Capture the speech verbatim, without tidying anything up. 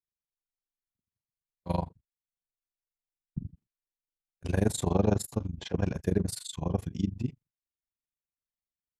اه، اللي هي الصغيرة يا اسطى، اللي شبه الأتاري بس الصغيرة في الإيد دي.